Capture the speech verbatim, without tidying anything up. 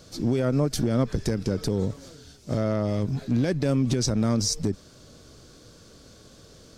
We are not, we are not perturbed at all. Uh, let them just announce the